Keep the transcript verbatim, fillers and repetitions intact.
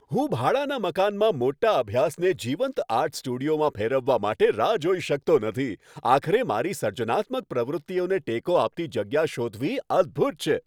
હું ભાડાના મકાનમાં મોટા અભ્યાસને જીવંત આર્ટ સ્ટુડિયોમાં ફેરવવા માટે રાહ જોઈ શકતો નથી. આખરે મારી સર્જનાત્મક પ્રવૃત્તિઓને ટેકો આપતી જગ્યા શોધવી અદ્ભુત છે.